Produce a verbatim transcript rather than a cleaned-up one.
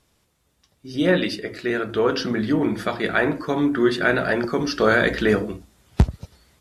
Jährlich erklären Deutsche millionenfach ihr Einkommen durch eine Einkommensteuererklärung.